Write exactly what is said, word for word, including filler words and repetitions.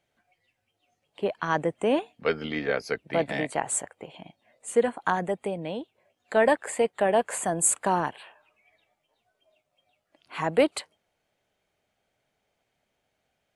कि आदतें बदली जा सकती हैं बदली जा सकती हैं। सिर्फ आदतें नहीं, कड़क से कड़क संस्कार, हैबिट